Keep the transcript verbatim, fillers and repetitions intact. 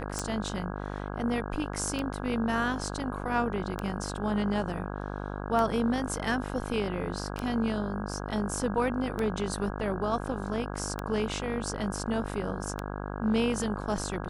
extension, and their peaks seemed to be massed and crowded against one another, while immense amphitheaters, canyons, and subordinate ridges with their wealth of lakes, glaciers, and snowfields maze and cluster